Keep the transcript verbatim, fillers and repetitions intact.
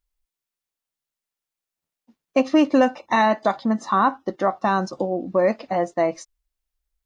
If we look at Document Type, the drop-downs all work as they expect.